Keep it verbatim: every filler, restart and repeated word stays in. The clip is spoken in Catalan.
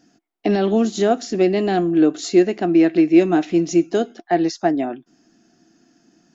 En alguns jocs vénen amb l'opció de canviar l'idioma fins i tot a l'espanyol.